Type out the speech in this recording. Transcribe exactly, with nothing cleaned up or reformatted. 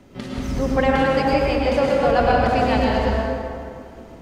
Supremamente exigente, sobre todo la parte final.